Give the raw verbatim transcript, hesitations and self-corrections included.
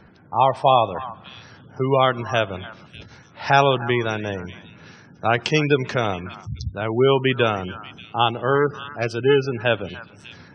Our Father, who art in heaven, hallowed be thy name. Thy kingdom come, thy will be done, on earth as it is in heaven.